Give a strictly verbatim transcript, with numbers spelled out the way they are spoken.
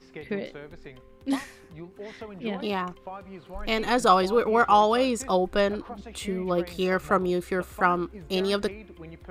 scheduled servicing. You'll also enjoy yeah. five years warranty. And as always, we're, we're always open to like hear from you if you're from any of the